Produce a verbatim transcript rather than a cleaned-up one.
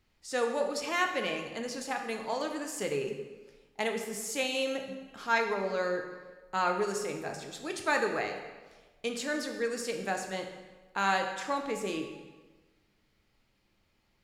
So what was happening, and this was happening all over the city, and it was the same high roller uh, real estate investors, which, by the way, in terms of real estate investment, uh, Trump is a